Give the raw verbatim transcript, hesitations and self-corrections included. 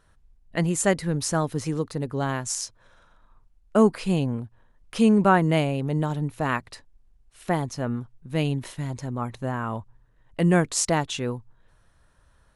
And he said to himself as he looked in a glass, "O king, king by name and not in fact, phantom, vain phantom art thou, inert statue,